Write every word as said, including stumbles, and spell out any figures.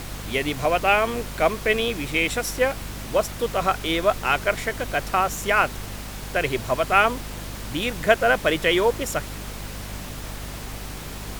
यदि भवतां कम्पेनीविशेषस्य वस्तुतः एव आकर्षककथा स्यात् तर्हि भवतां दीर्घतरपरिचयोऽपि सह्यः।